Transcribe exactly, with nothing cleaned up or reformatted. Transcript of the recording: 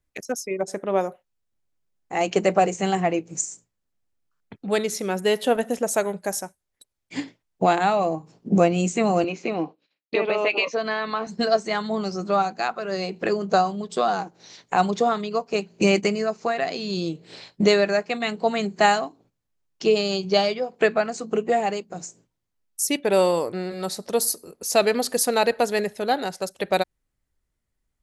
Esas sí, las he probado. Ay, ¿qué te parecen las arepas? Buenísimas. De hecho, a veces las hago en casa. Wow, buenísimo, buenísimo. Yo Pero pensé que eso nada más lo hacíamos nosotros acá, pero he preguntado mucho a, a muchos amigos que, que he tenido afuera y de verdad que me han comentado que ya ellos preparan sus propias arepas. sí, pero nosotros sabemos que son arepas venezolanas, las preparamos.